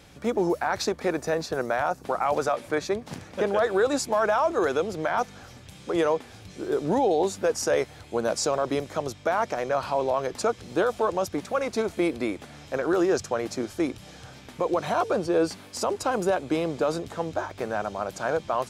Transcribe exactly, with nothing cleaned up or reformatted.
People who actually paid attention in math, where I was out fishing, can write really smart algorithms, math, you know, rules that say, when that sonar beam comes back, I know how long it took, therefore it must be twenty-two feet deep. And it really is twenty-two feet. But what happens is, sometimes that beam doesn't come back in that amount of time, it bounces